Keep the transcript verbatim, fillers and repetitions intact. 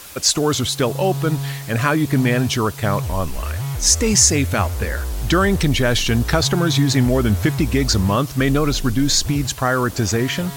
but stores are still open, and how you can manage your account online. Stay safe out there. During congestion, customers using more than fifty gigs a month may notice reduced speeds prioritization,